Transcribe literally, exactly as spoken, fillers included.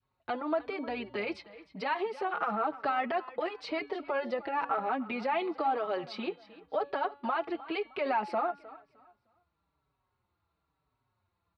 अनुमति दैत अछि जाहिसँ अहाँ कार्डक ओहि क्षेत्र पर जकरा अहाँ डिजाइन कऽ रहल छी ओतऽ मात्र क्लिक केलासँ